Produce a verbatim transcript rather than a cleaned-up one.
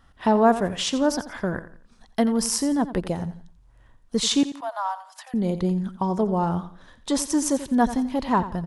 However, she wasn't hurt, and was soon up again. The sheep went on with her knitting all the while, just as if nothing had happened.